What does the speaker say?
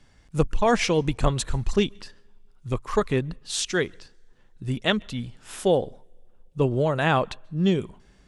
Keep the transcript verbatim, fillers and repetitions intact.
The partial becomes complete, the crooked straight, the empty full, the worn out new.